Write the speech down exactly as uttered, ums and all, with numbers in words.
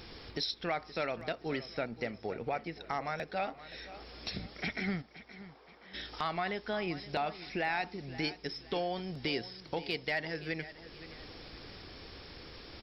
structure of the Orishan temple. What is Amalaka? Amalaka is the flat stone disc, okay, that has been